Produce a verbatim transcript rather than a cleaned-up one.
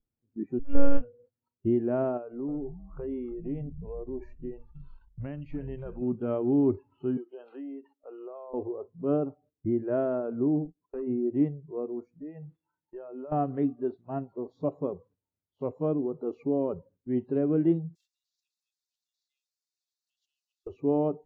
بشتى هلال خير ورشد. mentioning Abu Dawud, so you can read Allahu Akbar, Hilalu khairin wa rushdin. Ya Allah, make this month of Safar, Safar with a sword. We're traveling, the sword